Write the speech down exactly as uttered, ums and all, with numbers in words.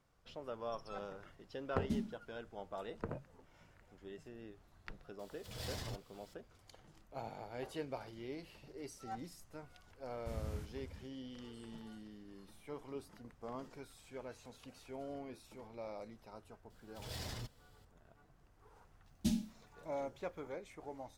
Chance d'avoir euh, Étienne Barrier et Pierre Perel pour en parler. Donc, je vais laisser vous présenter peut-être avant de commencer. Euh, Étienne Barrier, essayiste. Euh, j'ai écrit sur le steampunk, sur la science-fiction et sur la littérature populaire. Euh, Pierre Perel, je suis romancier.